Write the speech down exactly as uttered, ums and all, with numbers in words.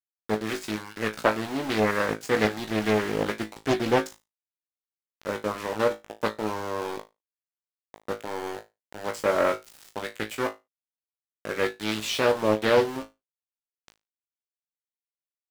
Juste une lettre anonyme et elle a, tu sais, elle a mis les, les, elle a découpé des lettres euh, dans le journal pour pas qu'on, pas qu'on, qu'on voit sa, son écriture. Elle a dit cher Morgan,